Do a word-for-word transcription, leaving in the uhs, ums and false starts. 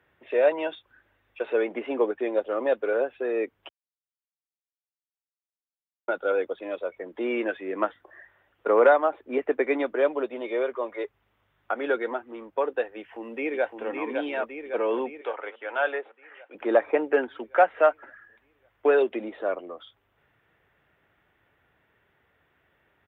quince años, yo hace veinticinco que estoy en gastronomía, pero desde hace a través de Cocineros Argentinos y demás programas, y este pequeño preámbulo tiene que ver con que a mí lo que más me importa es difundir gastronomía, productos regionales, y que la gente en su casa pueda utilizarlos.